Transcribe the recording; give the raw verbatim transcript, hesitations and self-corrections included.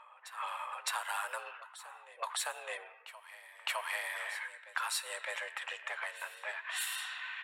자, 잘하는 목사님 교회 가서 예배를 드릴 때가 있는데